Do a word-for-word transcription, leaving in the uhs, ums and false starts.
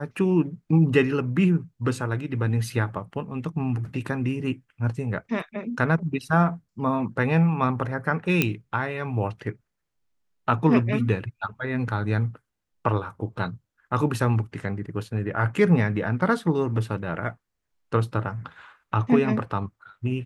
Acu menjadi lebih besar lagi dibanding siapapun untuk membuktikan diri, ngerti nggak? Mm-mm. Karena aku bisa mem- pengen memperlihatkan, eh, I am worth it. Aku lebih Mm-mm. dari apa yang kalian perlakukan. Aku bisa membuktikan diriku sendiri. Akhirnya di antara seluruh bersaudara, terus terang, aku yang Mm-mm. pertama kali